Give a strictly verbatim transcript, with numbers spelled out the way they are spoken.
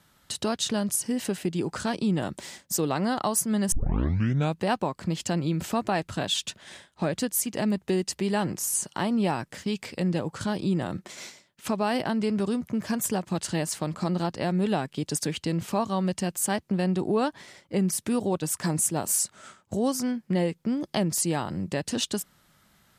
Deutschlands Hilfe für die Ukraine, solange Außenministerin Baerbock nicht an ihm vorbeiprescht. Heute zieht er mit Bild Bilanz. Ein Jahr Krieg in der Ukraine. Vorbei an den berühmten Kanzlerporträts von Konrad R. Müller geht es durch den Vorraum mit der Zeitenwendeuhr ins Büro des Kanzlers. Rosen, Nelken, Enzian, der Tisch des